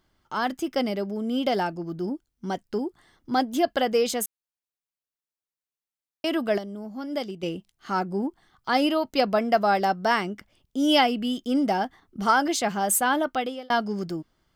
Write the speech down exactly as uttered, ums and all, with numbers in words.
ಆರ್ಥಿಕ ನೆರವು ನೀಡಲಾಗುವುದು ಮತ್ತು ಮಧ್ಯಪ್ರದೇಶ ಷೇರುಗಳನ್ನು ಹೊಂದಲಿದೆ ಹಾಗೂ ಐರೋಪ್ಯ ಬಂಡವಾಳ ಬ್ಯಾಂಕ್ ಇಐಬಿ ಯಿಂದ ಭಾಗಶಃ ಸಾಲ ಪಡೆಯಲಾಗುವುದು.